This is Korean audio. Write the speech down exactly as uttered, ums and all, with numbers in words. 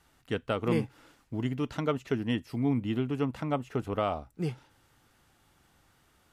겠다. 그럼 네. 우리도 탕감시켜주니 중국 니들도 좀 탕감시켜줘라. 네.